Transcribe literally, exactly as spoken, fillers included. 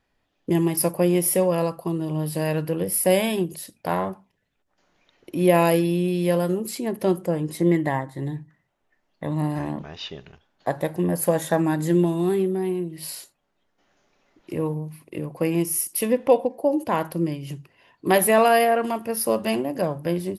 Minha mãe só conheceu ela quando ela já era adolescente e tal. E aí ela não tinha tanta intimidade, né? Ah, Ela imagino. até começou a chamar de mãe, mas eu, eu conheci, tive pouco contato mesmo. Mas ela era uma pessoa bem legal, bem